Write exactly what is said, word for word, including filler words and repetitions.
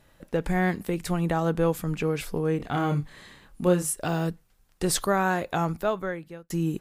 the apparent fake twenty dollar bill from George Floyd, um, was uh, described, um, felt very guilty